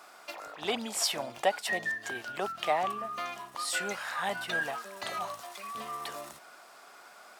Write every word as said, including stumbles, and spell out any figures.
L'émission d'actualité locale sur Radio La.